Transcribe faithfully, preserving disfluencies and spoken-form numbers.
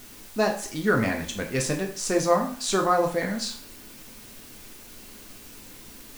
That's your management, isn't it, César? Servile affairs?